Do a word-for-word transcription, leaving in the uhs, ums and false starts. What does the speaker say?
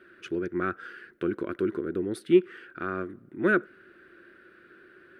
Človek má toľko a toľko vedomostí a moja